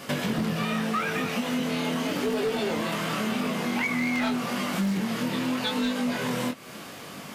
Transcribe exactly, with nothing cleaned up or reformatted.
Coba coba coba.